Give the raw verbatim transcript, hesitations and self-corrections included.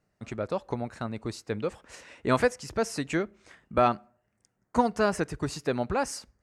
incubator, comment créer un écosystème d'offres. Et en fait, ce qui se passe, c'est que bah, quand tu as cet écosystème en place,